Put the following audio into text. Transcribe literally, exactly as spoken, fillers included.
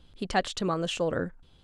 He touched him on the shoulder.